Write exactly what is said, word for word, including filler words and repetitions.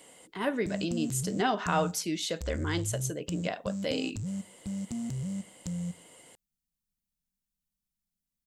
everybody needs to know how to shift their mindset so they can get what they